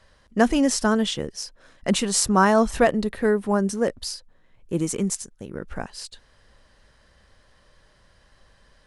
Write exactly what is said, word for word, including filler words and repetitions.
Nothing astonishes, and should a smile threaten to curve one's lips, it is instantly repressed.